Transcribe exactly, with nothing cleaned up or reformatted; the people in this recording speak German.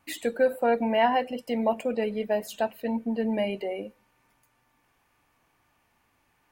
Die Stücke folgen mehrheitlich dem Motto der jeweils stattfindenden May Day.